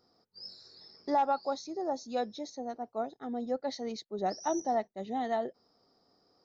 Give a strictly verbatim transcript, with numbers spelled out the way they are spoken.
L'evacuació de les llotges serà d'acord amb allò que s'ha disposat amb caràcter general.